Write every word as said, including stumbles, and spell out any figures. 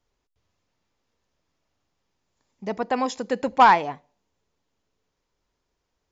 да потому что ты тупая